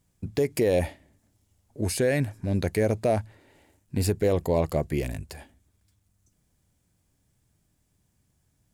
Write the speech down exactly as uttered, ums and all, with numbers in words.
tekee usein, monta kertaa, niin se pelko alkaa pienentyä.